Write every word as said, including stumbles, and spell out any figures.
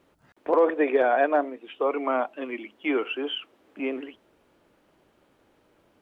Πρόκειται για ένα μυθιστόρημα ενηλικίωσης. Η